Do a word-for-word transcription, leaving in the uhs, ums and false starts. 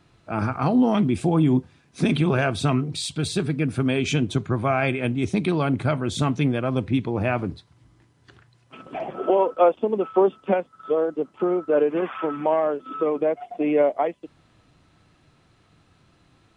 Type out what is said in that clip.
Uh, how long before you think you'll have some specific information to provide, and do you think you'll uncover something that other people haven't? Well, uh, some of the first tests are to prove that it is from Mars, so that's the uh, isotope.